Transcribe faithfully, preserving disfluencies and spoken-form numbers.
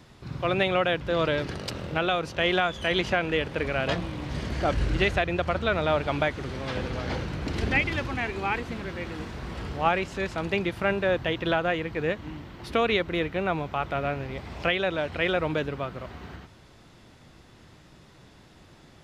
குழந்தைங்களோட எடுத்து ஒரு நல்ல ஒரு ஸ்டைலாக ஸ்டைலிஷாக வந்து எடுத்துருக்கிறாரு விஜய் சார். இந்த படத்தில் நல்லா ஒரு கம்பேக் கொடுக்கணும் எதிர்பார்க்குறேன். இந்த டைட்டில் எப்போ இருக்குது வாரிசுங்கிற டைட்டில்? வாரிசு சம்திங் டிஃப்ரெண்ட் டைட்டிலாக தான் இருக்குது. ஸ்டோரி எப்படி இருக்குதுன்னு நம்ம பார்த்தா தான் தெரியும். ட்ரெய்லரில் ட்ரெய்லர் ரொம்ப எதிர்பார்க்குறோம்.